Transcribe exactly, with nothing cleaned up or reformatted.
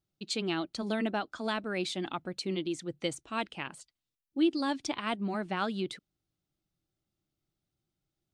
reaching out to learn about collaboration opportunities with this podcast. We'd love to add more value to